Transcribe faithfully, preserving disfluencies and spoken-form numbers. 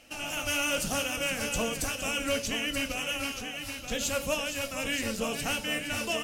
از حرم تو تبرکی میبرم که شفای مریضات همین نماز